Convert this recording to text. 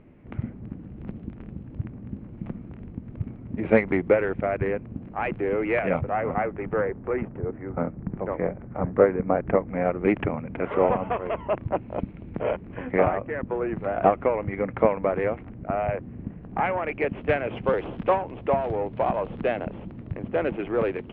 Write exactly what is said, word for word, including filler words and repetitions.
You think it'd be better if I did? I do, yes, yeah. But I, I would be very pleased to if you uh, okay. Don't. I'm afraid they might talk me out of vetoing it. That's all I'm afraid. Okay, oh, I can't believe that. I'll call him. You going to call anybody else? Uh, I want to get Stennis first. Saltonstall will follow Stennis. And Stennis is really the